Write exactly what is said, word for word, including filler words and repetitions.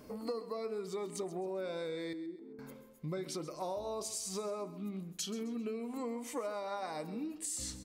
The Renaissance way makes an awesome two new friends.